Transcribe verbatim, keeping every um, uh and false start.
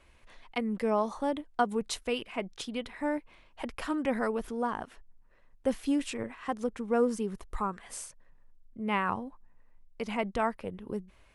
And girlhood, of which fate had cheated her, had come to her with love. The future had looked rosy with promise. Now it had darkened with